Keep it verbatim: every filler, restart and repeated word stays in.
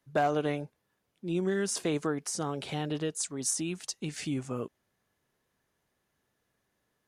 Balloting: numerous favorite song candidates received a few votes.